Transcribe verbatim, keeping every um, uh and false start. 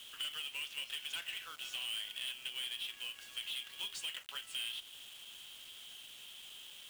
remember the most about Pip is actually her design and the way that she looks. It's like she looks like a princess.